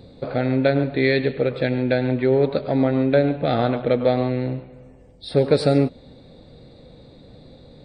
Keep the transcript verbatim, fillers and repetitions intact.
अखंडं तेज प्रचंडं ज्योत अमंडं भान प्रभं सुख संत